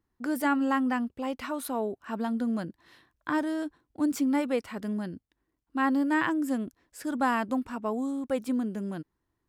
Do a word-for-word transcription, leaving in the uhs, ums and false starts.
गोजाम लांदां लाइट हाउसआव हाबलांदोंमोन आरो उनथिं नायबाय थादोंमोन, मानोना आंजों सोरबा दंफाबावो बायदि मोनदोंमोन।